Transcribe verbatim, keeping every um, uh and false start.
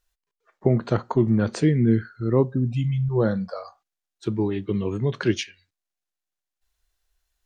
W punktach kulminacyjnych robił diminuenda, co było jego nowym odkryciem.